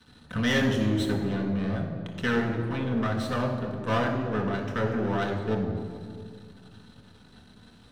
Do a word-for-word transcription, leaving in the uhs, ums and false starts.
"Command you," said the young man, "to carry the queen and myself to the garden where my treasure lies hidden."